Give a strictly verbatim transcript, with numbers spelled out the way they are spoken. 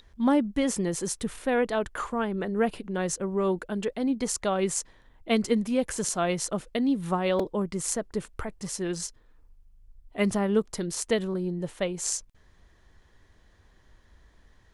My business is to ferret out crime and recognize a rogue under any disguise and in the exercise of any vile or deceptive practices. And I looked him steadily in the face.